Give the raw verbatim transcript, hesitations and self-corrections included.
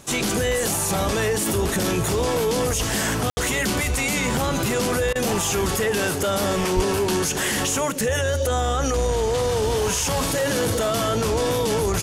Ճիկնես համես դու քնքուշ Ախիր պիտի համբյուրեմ շուրթերը տանուշ Շուրթերը տանուշ Շուրթերը տանուշ